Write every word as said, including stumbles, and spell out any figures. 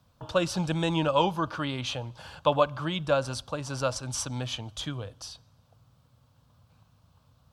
place in dominion over creation, but what greed does is places us in submission to it.